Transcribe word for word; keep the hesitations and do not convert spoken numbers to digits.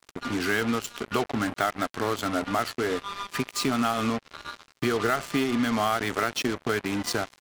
književnost, dokumentarna proza nadmašuje fikcionalnu, biografije i memoari vraćaju pojedinca